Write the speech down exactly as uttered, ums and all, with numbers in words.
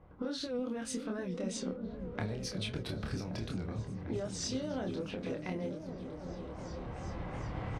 Bonjour, merci pour l'invitation. Annelle, est-ce que tu peux te présenter tout d'abord ? Bien sûr, donc je m'appelle Annelle.